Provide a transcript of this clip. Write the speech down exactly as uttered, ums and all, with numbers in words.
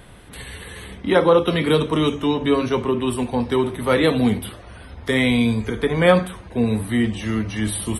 E agora eu estou migrando para o YouTube, onde eu produzo um conteúdo que varia muito. Tem entretenimento, com vídeo de